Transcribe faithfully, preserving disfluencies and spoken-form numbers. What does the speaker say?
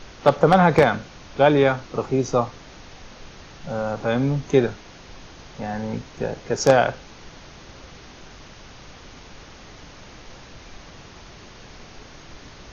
طب تمنها كام؟ غالية رخيصة؟ آه فاهمني كده يعني كسعر.